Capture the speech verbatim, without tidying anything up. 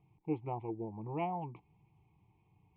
There's not a woman around.